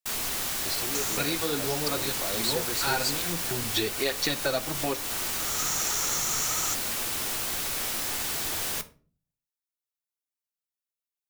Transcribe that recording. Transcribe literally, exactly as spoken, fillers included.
L'arrivo dell'uomo radioattivo, Armin fugge e accetta la proposta.